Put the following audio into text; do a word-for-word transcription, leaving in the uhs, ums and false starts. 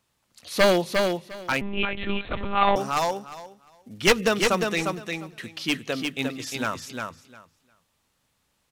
So, so I need to somehow how give them give something, them something to keep them to keep in them Islam. In Islam.